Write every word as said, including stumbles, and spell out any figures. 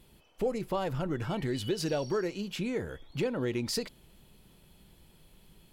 forty-five hundred hunters visit Alberta each year, generating six